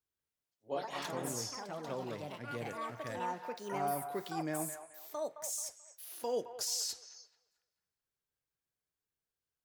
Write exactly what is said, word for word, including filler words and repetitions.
What happens? Totally, totally. totally. I get it. I get it. Okay. Uh, quick email. Uh, quick Folks. email. Folks. Folks.